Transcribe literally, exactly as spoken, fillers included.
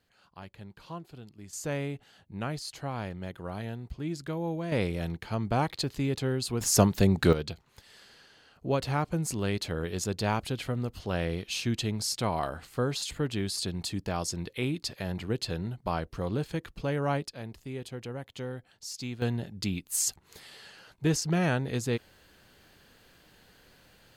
I can confidently say, nice try, Meg Ryan, please go away and come back to theaters with something good. What happens later is adapted from the play Shooting Star, first produced in two thousand eight and written by prolific playwright and theater director Stephen Dietz. This man is a